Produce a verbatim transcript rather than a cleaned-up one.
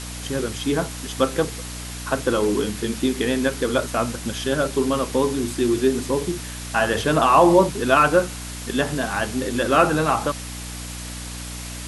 بمشيها بمشيها مش بركب. حتى لو في في امكانيه اني اركب، لا ساعات بتمشاها طول ما انا فاضي وذهني صافي، علشان اعوض القعده اللي احنا قعدنا القعده اللي انا قعدتها